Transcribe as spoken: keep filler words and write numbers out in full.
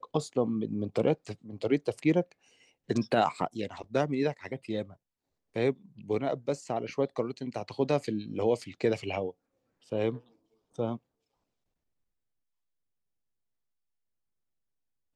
أصلًا من من طريقة تف من طريقة تفكيرك، أنت ح يعني هتضيّع من إيدك حاجات ياما، فاهم؟ بناءً بس على شوية قرارات أنت هتاخدها في اللي هو في ال كده في الهوا، فاهم؟ فاهم.